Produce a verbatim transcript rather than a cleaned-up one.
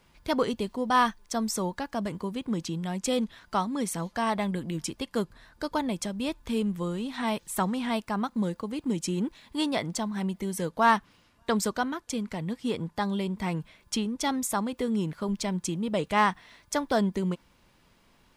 Theo Bộ Y tế Cuba, trong số các ca bệnh cô vít mười chín nói trên, có mười sáu ca đang được điều trị tích cực. Cơ quan này cho biết thêm với sáu mươi hai ca mắc mới cô vít mười chín ghi nhận trong hai mươi bốn giờ qua. Tổng số ca mắc trên cả nước hiện tăng lên thành chín trăm sáu mươi tư nghìn không trăm chín mươi bảy ca. Trong tuần từ